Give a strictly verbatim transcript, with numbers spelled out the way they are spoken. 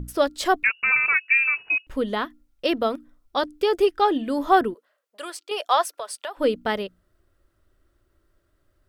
ସ୍ୱଚ୍ଛ, ଫୁଲା ଏବଂ ଅତ୍ୟଧିକ ଲୁହରୁ ଦୃଷ୍ଟି ଅସ୍ପଷ୍ଟ ହୋଇପାରେ ।